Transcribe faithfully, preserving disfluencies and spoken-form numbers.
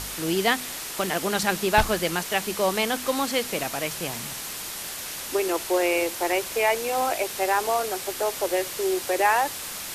fluida, con algunos altibajos de más tráfico o menos. ¿Cómo se espera para este año? Bueno, pues para este año esperamos nosotros poder superar